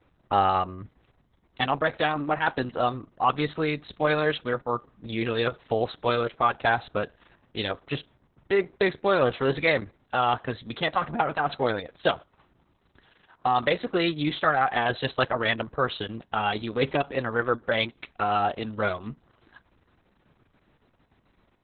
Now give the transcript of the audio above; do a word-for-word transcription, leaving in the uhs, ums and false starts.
Um, and I'll break down what happens. Um, obviously, spoilers. We're, we're usually a full spoilers podcast, but, you know, just big, big spoilers for this game, because uh, we can't talk about it without spoiling it. So, um, basically, you start out as just like a random person. Uh, you wake up in a riverbank uh, in Rome.